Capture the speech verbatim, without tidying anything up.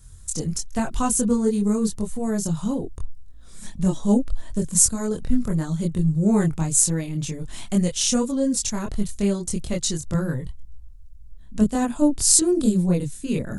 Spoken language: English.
That possibility rose before as a hope. The hope that the Scarlet Pimpernel had been warned by Sir Andrew, and that Chauvelin's trap had failed to catch his bird. But that hope soon gave way to fear.